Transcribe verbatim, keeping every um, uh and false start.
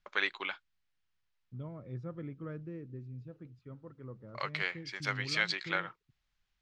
la película. No, esa película es de, de ciencia ficción porque lo que hacen Ok, es que ciencia ficción, simulan sí, que claro.